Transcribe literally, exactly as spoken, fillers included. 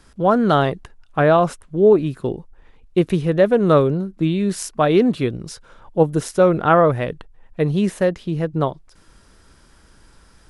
One night, I asked War Eagle if he had ever known the use by Indians of the stone arrowhead, and he said he had not.